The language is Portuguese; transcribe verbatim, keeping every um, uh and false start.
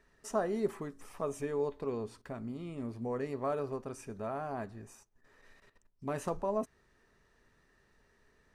Saí, fui fazer outros caminhos, morei em várias outras cidades, mas São Paulo